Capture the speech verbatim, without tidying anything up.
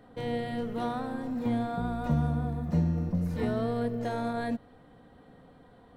Vanya